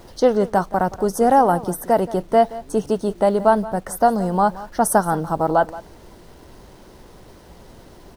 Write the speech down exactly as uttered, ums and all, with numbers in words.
Жергілікті ақпарат көздері лаңкестік әрекетті Техрики Талибан Пәкістан ұйымы жасағанын хабарлады.